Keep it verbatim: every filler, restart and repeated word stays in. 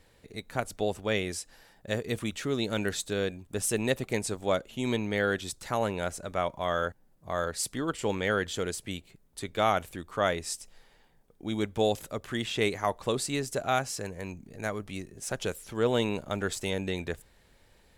it cuts both ways. If we truly understood the significance of what human marriage is telling us about our our spiritual marriage, so to speak, to God through Christ, we would both appreciate how close he is to us, and, and, and that would be such a thrilling understanding to